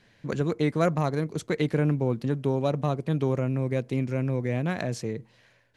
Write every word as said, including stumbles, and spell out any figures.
जब वो एक बार भागते हैं उसको एक रन बोलते हैं, जब दो बार भागते हैं दो रन हो गया, तीन रन हो गया, है ना ऐसे।